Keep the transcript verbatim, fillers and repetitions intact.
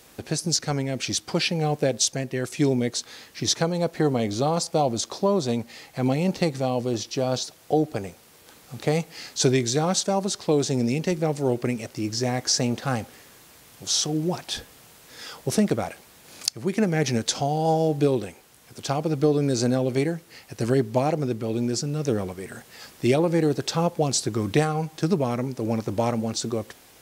The piston's coming up, she's pushing out that spent air fuel mix. She's coming up here, my exhaust valve is closing, and my intake valve is just opening. Okay? So the exhaust valve is closing and the intake valve are opening at the exact same time. Well, so what? Well, think about it. If we can imagine a tall building, at the top of the building there's an elevator, at the very bottom of the building there's another elevator. The elevator at the top wants to go down to the bottom, the one at the bottom wants to go up